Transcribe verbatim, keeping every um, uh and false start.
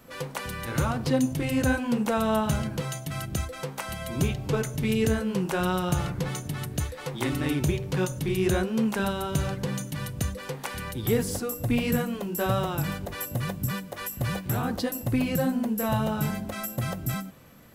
ராஜன் பிறந்தார், மீட்பர் பிறந்தார், என்னை மீட்க பிறந்தார். இயேசு பிறந்தார், ராஜன் பிறந்தார்.